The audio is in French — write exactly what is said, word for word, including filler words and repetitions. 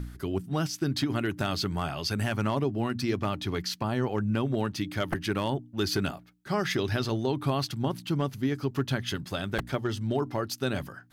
with less than two hundred thousand miles and have an auto warranty about to expire or no warranty coverage at all? Listen up. CarShield has a low-cost month-to-month vehicle protection plan that covers more parts than ever.